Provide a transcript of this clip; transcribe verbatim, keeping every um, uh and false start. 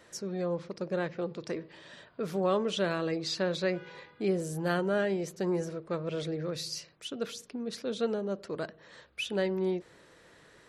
Ją fotografią tutaj w Łomży, ale i szerzej jest znana i jest to niezwykła wrażliwość. Przede wszystkim myślę, że na naturę. Przynajmniej